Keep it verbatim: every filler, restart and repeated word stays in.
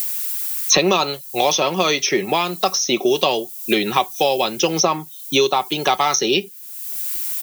請問我想去荃灣德士古道聯合貨運中心，要搭邊架巴士？